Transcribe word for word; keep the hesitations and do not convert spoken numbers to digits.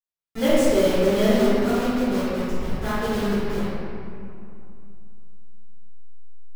Next day, the men were coming to work, packing in the